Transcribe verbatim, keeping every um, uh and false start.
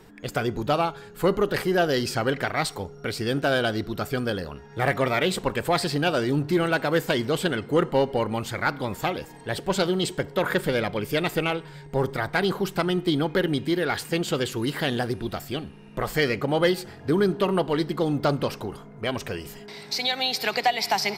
Esta diputada fue protegida de Isabel Carrasco, presidenta de la Diputación de León. La recordaréis porque fue asesinada de un tiro en la cabeza y dos en el cuerpo por Montserrat González, la esposa de un inspector jefe de la Policía Nacional, por tratar injustamente y no permitir el ascenso de su hija en la Diputación. Procede, como veis, de un entorno político un tanto oscuro. Veamos qué dice. Señor ministro, ¿qué tal estás?